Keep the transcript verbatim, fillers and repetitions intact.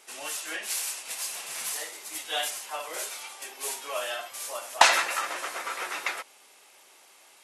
moisture in. Okay, if you don't cover it, it will dry out quite fast.